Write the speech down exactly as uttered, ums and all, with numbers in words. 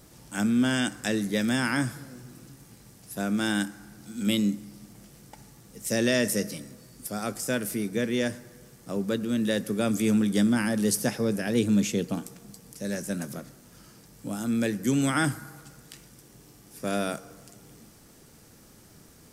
أما الجماعة فما من ثلاثة فأكثر في قرية أو بدو لا تقام فيهم الجماعة اللي استحوذ عليهم الشيطان، ثلاثة نفر. وأما الجمعة ف